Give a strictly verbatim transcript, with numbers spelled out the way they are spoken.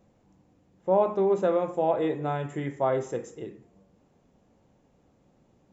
four two seven four eight nine three five six eight